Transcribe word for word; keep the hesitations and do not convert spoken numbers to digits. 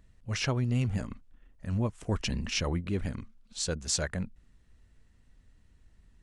"What shall we name him, and what fortune shall we give him?" said the second.